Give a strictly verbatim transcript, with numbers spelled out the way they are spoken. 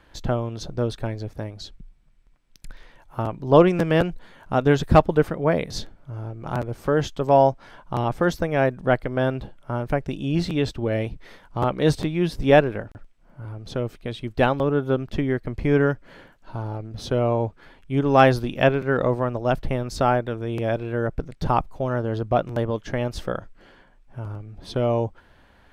tones, those kinds of things. Um, loading them in, uh, there's a couple different ways. Um, uh, the first of all, uh, first thing I'd recommend, uh, in fact the easiest way, um, is to use the editor. Um, so if because you've downloaded them to your computer, um, so utilize the editor. Over on the left hand side of the editor up at the top corner there's a button labeled transfer. Um, so